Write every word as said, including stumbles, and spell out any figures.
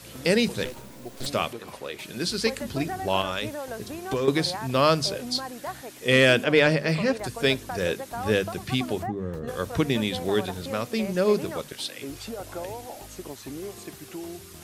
anything to stop inflation. This is a complete lie. It's bogus nonsense. And I mean, I, I have to think that that the people who are, are putting these words in his mouth, they know that what they're saying.